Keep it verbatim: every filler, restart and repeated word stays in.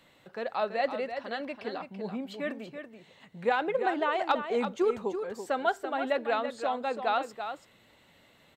कर अवैध रेत खनन के खिलाफ मुहिम छेड़ दी है। ग्रामीण महिलाएं अब एकजुट होकर समस्त महिला ग्राम सौंगा गांव